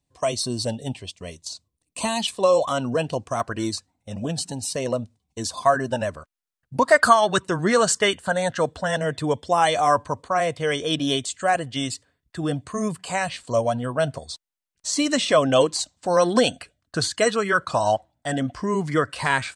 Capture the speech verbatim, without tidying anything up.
prices and interest rates. Cash flow on rental properties in Winston-Salem is harder than ever. Book a call with the Real Estate Financial Planner to apply our proprietary eighty-eight strategies to improve cash flow on your rentals. See the show notes for a link to schedule your call and improve your cash